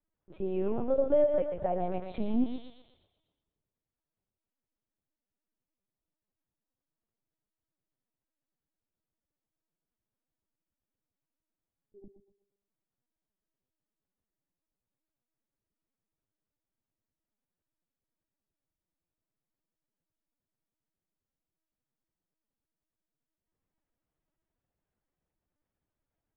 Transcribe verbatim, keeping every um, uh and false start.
to you a little bit, like the dynamic change.